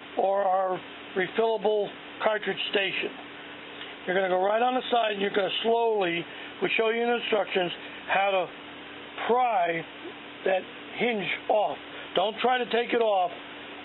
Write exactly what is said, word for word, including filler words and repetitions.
or our refillable cartridge station. You're going to go right on the side and you're going to slowly, we show you in the instructions how to pry that hinge off. Don't try to take it off